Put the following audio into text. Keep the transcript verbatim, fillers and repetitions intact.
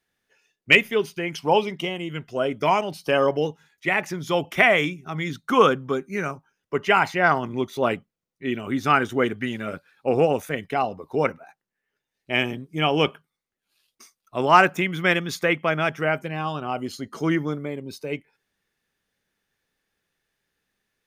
Mayfield stinks. Rosen can't even play. Donald's terrible. Jackson's okay. I mean, he's good, but, you know, but Josh Allen looks like, you know, he's on his way to being a, a Hall of Fame caliber quarterback. And, you know, look, a lot of teams made a mistake by not drafting Allen. Obviously, Cleveland made a mistake.